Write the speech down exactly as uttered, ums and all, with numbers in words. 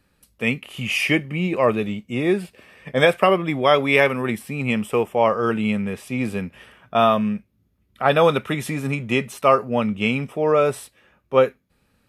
think he should be or that he is. And that's probably why we haven't really seen him so far early in this season. Um, I know in the preseason he did start one game for us, but